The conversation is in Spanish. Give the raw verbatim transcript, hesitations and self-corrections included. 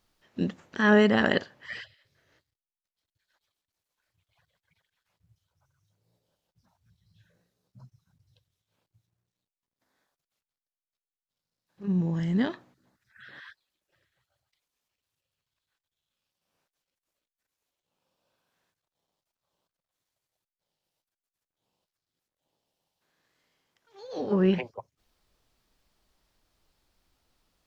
A ver, a ver. Bueno, uy,